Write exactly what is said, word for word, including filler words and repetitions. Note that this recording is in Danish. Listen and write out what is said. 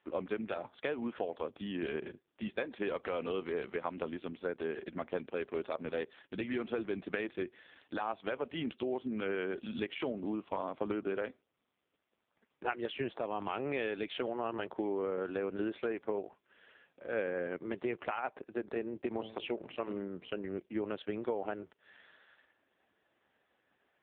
om dem, der skal udfordre, de, de er i stand til at gøre noget ved, ved ham, der ligesom satte et markant præg på etappen i dag. Men det kan vi eventuelt vende tilbage til. Lars, hvad var din store sådan, øh, lektion ud fra, fra løbet i dag? Jamen, jeg synes, der var mange øh, lektioner, man kunne øh, lave nedslag på. Øh, men det er jo klart, den, den demonstration, som, som Jonas Vingegaard, han,